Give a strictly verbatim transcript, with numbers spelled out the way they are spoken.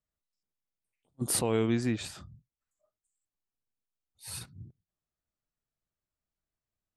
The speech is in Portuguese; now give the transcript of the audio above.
onde só eu existo.